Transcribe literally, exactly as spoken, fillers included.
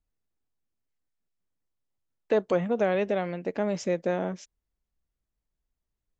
Te puedes encontrar literalmente camisetas